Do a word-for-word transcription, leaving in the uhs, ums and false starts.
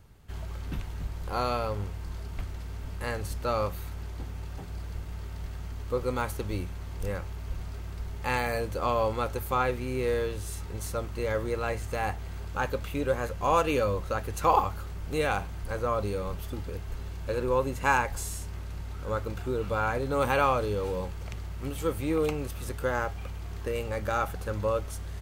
um, and stuff. Brooklyn Master B, yeah. And um, after five years and something, I realized that my computer has audio, so I could talk. Yeah, has audio. I'm stupid. I could do all these hacks on my computer, but I didn't know it had audio. Well, I'm just reviewing this piece of crap thing I got for ten bucks.